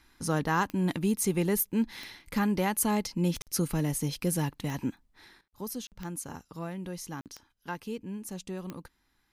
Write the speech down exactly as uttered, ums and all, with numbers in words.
Soldaten wie Zivilisten, kann derzeit nicht zuverlässig gesagt werden. Russische Panzer rollen durchs Land. Raketen zerstören Ukraine.